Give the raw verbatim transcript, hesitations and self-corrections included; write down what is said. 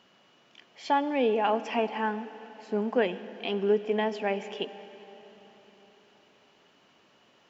山瑞瑶菜汤 Soon Kueh and glutinous rice cake.